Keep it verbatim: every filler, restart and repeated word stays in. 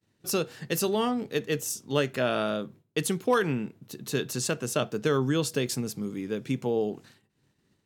It's a it's a long it, it's like uh it's important to, to to set this up that there are real stakes in this movie that people